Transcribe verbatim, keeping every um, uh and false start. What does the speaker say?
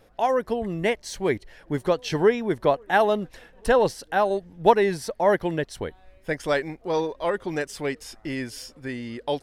Oracle NetSuite. We've got Cherie, we've got Alan. Tell us, Al, what is Oracle NetSuite? Thanks, Leighton. Well, Oracle NetSuite is the ultimate